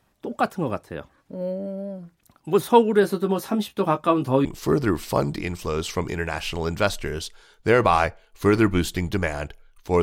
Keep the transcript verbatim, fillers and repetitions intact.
똑같은 것 같아요. 오. 뭐 서울에서도 뭐 삼십 도 가까운 더위. Further fund inflows from international investors, thereby further boosting demand